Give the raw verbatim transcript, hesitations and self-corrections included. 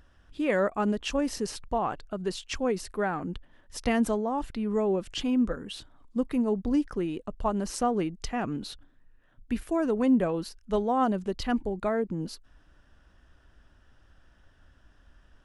Here, on the choicest spot of this choice ground, stands a lofty row of chambers, looking obliquely upon the sullied Thames. Before the windows, the lawn of the Temple Gardens,